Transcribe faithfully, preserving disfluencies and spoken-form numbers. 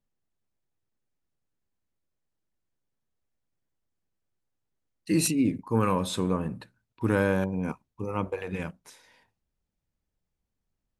Sì, sì, come no, assolutamente. Pure, pure una bella idea.